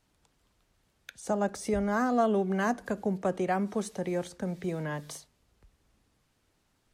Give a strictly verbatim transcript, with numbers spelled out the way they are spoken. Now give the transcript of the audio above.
Seleccionar l'alumnat que competirà en posteriors campionats.